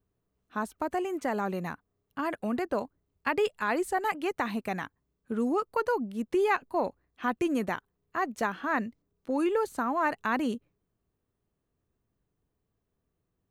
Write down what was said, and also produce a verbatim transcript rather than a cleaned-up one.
ᱦᱟᱥᱯᱟᱛᱟᱞ ᱤᱧ ᱪᱟᱞᱟᱣ ᱞᱮᱱᱟ ᱟᱨ ᱚᱸᱰᱮ ᱫᱚ ᱟᱹᱰᱤ ᱟᱹᱲᱤᱥᱟᱱᱟᱜ ᱜᱮ ᱛᱟᱦᱮᱸ ᱠᱟᱱᱟ ᱾ ᱨᱩᱣᱟᱹᱜ ᱠᱚᱫᱚ ᱜᱤᱛᱤᱡᱼᱟᱜ ᱠᱚ ᱦᱟᱹᱴᱤᱧ ᱮᱫᱟ ᱟᱨ ᱡᱟᱦᱟᱱ ᱯᱳᱭᱞᱳ ᱥᱟᱸᱣᱟᱨ ᱟᱹᱨᱤ